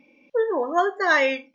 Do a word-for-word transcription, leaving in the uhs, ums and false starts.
คือหนูเข้าใจ